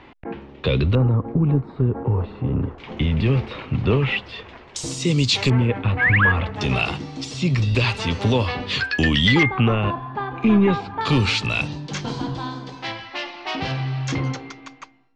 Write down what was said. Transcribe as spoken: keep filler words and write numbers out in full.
Когда на улице осень, идет дождь, семечками от Мартина. Всегда тепло, уютно и не скучно.